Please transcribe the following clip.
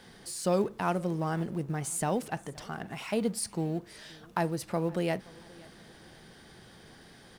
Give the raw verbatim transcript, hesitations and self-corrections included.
So out of alignment with myself at the time. I hated school. I was probably at